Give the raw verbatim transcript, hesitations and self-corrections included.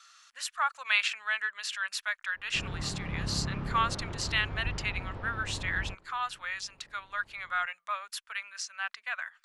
This proclamation rendered Mister Inspector additionally studious, and caused him to stand meditating on river stairs and causeways and to go lurking about in boats, putting this and that together.